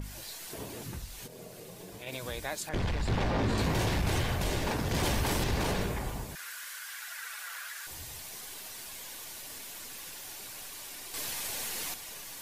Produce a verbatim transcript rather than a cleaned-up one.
Anyway, that's how this goes.